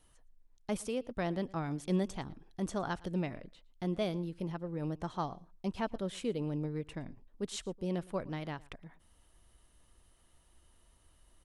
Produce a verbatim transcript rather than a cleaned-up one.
I stay at the Brandon Arms in the town until after the marriage, and then you can have a room at the hall and capital shooting when we return, which will be in a fortnight after.